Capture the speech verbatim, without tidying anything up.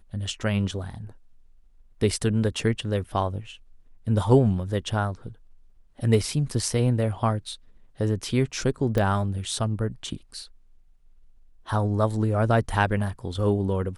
in a strange land. They stood in the church of their fathers, in the home of their childhood, and they seemed to say in their hearts as a tear trickled down their sunburnt cheeks, "How lovely are thy tabernacles, O Lord of